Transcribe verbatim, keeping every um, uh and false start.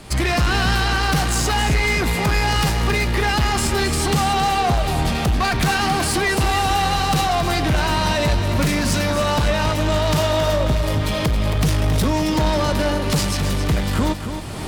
Скрятся рифмы от прекрасных слов, бокал с вином играет, призывая вновь ту молодость, какую